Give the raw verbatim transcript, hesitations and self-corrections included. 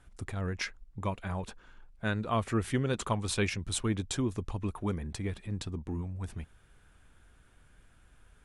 the carriage, got out, and after a few minutes' conversation persuaded two of the public women to get into the brougham with me.